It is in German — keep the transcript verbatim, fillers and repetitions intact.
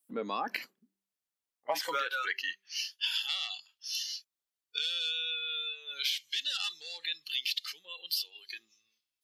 Wer mag? Was kommt jetzt, Blackie? Haha. Äh, Spinne am Morgen bringt Kummer und Sorgen.